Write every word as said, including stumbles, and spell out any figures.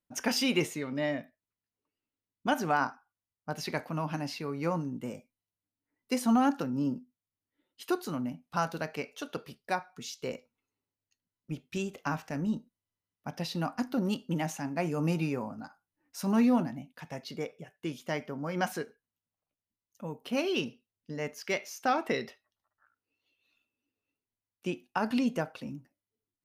懐かしいですよね。まずは、私がこのお話を読んで、で、その後に、一つのね、パートだけちょっとピックアップして、repeat after me。私の後に皆さんが読めるような、そのようなね、形でやっていきたいと思います。Okay, let's get started. The ugly duckling